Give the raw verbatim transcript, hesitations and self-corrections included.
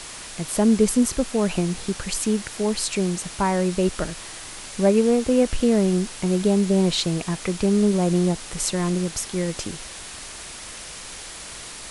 At some distance before him he perceived four streams of fiery vapor, regularly appearing and again vanishing after dimly lighting up the surrounding obscurity.